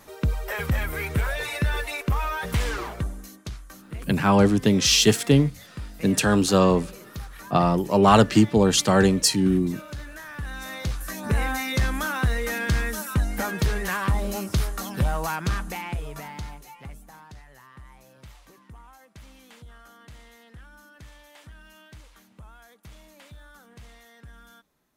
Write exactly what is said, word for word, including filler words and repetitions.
and how everything's shifting in terms of uh, a lot of people are starting to